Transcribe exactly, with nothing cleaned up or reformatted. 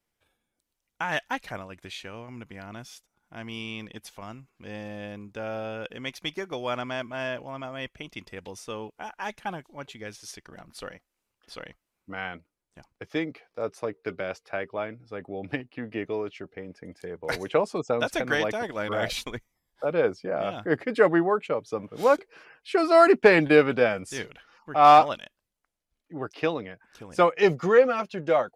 I I kind of like the show. I'm gonna be honest. I mean, it's fun and uh, it makes me giggle when I'm at my while I'm at my painting table. So I, I kind of want you guys to stick around. Sorry, sorry. Man, Yeah. I think that's like the best tagline. It's like, we'll make you giggle at your painting table, which also sounds That's a kind of great like a tagline, threat. actually. That is, yeah. Yeah. Good job. We workshopped something. Look, show's already paying dividends. Dude, we're Uh, killing it. we're killing it. Killing it. So if Grim After Dark